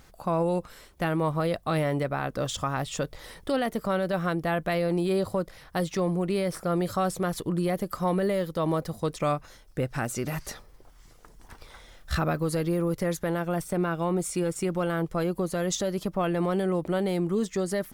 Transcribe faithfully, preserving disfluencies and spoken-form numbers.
کاکائو در ماه‌های آینده برداشت خواهد شد. دولت کانادا هم در بیانیه خود از جمهوری اسلامی خواست مسئولیت کامل اقدامات خود را بپذیرد. خبرگزاری رویترز به نقل از سه مقام سیاسی بلندپایه گزارش داده که پارلمان لبنان امروز جزء